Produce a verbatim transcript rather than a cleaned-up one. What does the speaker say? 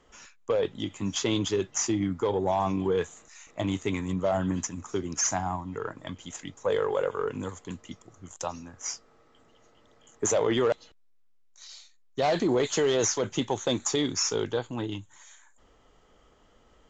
but you can change it to go along with anything in the environment, including sound or an M P three player or whatever, and there have been people who've done this. Is that where you're at? Yeah, I'd be way curious what people think too, so definitely